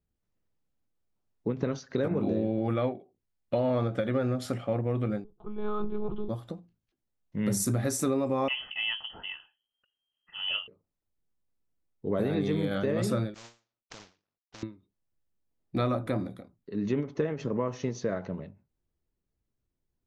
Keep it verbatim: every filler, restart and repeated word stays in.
وانت نفس الكلام طب ولا ايه؟ ولو اه انا تقريبا نفس الحوار برضو، لان الكلية عندي برضو ضغطة. بس امم. بحس ان انا بعرف وبعدين يعني الجيم يعني بتاعي مثلا. مم. لا لا، كمل كمل. الجيم بتاعي مش اربعة وعشرين ساعة كمان.